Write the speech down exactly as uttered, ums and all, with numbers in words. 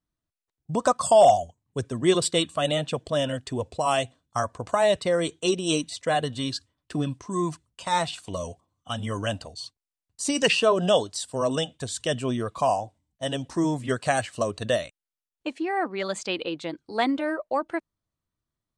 Book a call with the Real Estate Financial Planner to apply our proprietary eighty-eight strategies to improve cash flow on your rentals. See the show notes for a link to schedule your call and improve your cash flow today. If you're a real estate agent, lender, or professional,